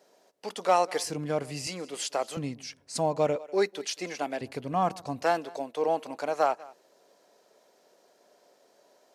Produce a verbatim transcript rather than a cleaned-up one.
Portugal quer ser o melhor vizinho dos Estados Unidos. São agora oito destinos na América do Norte, contando com Toronto, no Canadá.